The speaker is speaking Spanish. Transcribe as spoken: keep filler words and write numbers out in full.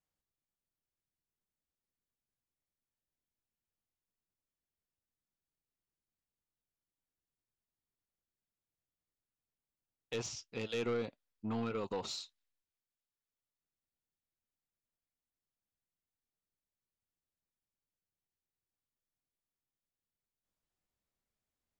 Es el héroe número dos.